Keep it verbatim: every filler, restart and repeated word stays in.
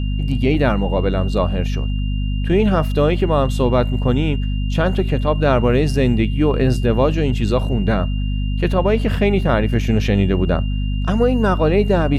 دیگه‌ای در مقابلم ظاهر شد. تو این هفته‌هایی که با هم صحبت می‌کنیم چند تا کتاب درباره زندگی و ازدواج و این چیزا خوندم. کتابایی که خیلی تعریفشون رو شنیده بودم. اما این مقاله ده